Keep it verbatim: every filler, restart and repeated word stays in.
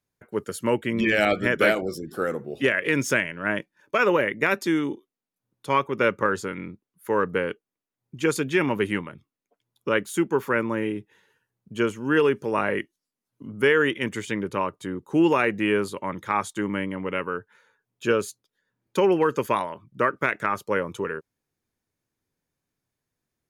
with the smoking. Yeah, the, that like, was incredible. Yeah, insane, right? By the way, got to talk with that person for a bit. Just a gem of a human. Like, super friendly, just really polite, very interesting to talk to, cool ideas on costuming and whatever. Just total worth a follow. Dark Pack Cosplay on Twitter.